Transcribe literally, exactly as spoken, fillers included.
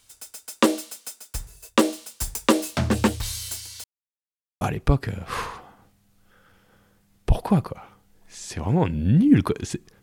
À l'époque, euh, pourquoi quoi ? C'est vraiment nul quoi. C'est...